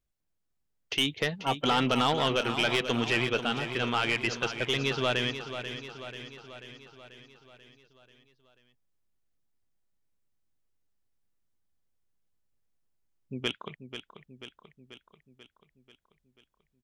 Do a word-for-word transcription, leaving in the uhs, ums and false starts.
ठीक है, आप प्लान बनाओ, अगर लगे तो मुझे भी बताना, फिर हम आगे डिस्कस कर लेंगे इस बारे में। बिल्कुल बिल्कुल बिल्कुल बिल्कुल बिल्कुल बिल्कुल बिल्कुल।